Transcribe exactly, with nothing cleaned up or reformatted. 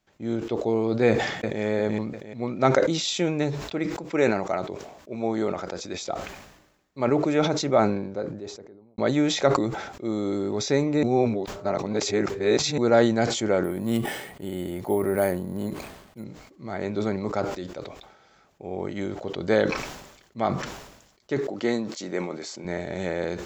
いうところで、えー、もうなんか一瞬ねトリックプレーなのかなと思うような形でした。まあ、ろくじゅうはちばんでしたけども、まあ、有資格を宣言を持ったらねシェルフェーぐらいナチュラルにゴールラインに、まあ、エンドゾーンに向かっていったということで、まあ、結構現地でもですね、えー